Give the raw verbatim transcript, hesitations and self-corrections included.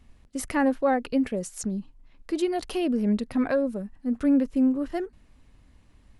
This kind of work interests me. Could you not cable him to come over and bring the thing with him?